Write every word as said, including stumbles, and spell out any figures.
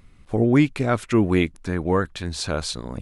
For week after week they worked incessantly.